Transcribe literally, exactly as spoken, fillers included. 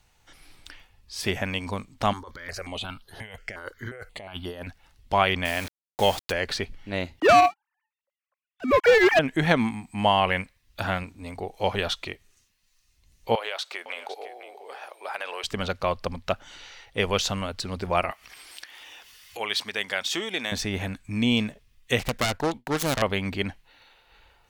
siihen niin kuin Tampa Bay semmoisen hyökkää, hyökkääjien paineen kohteeksi. Niin. Yhden, yhden maalin hän niin kuin ohjaski, ohjaski niin kuin, niin kuin, hänen luistimensa kautta, mutta ei voi sanoa, että Nutivaara olisi mitenkään syyllinen siihen, niin ehkä tämä Kuzerovinkin